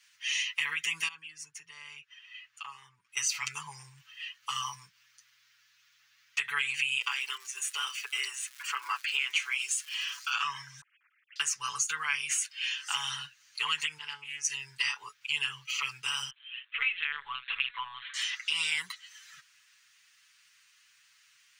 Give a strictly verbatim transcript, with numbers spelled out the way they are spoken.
Everything that I'm using today um, is from the home. Um, the gravy items and stuff is from my pantries, um, as well as the rice. Uh, the only thing that I'm using that, you know, from the freezer was the meatballs. And